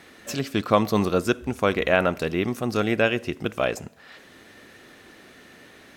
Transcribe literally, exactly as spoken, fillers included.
Herzlich willkommen zu unserer siebten Folge Ehrenamt erleben von Solidarität mit Waisen.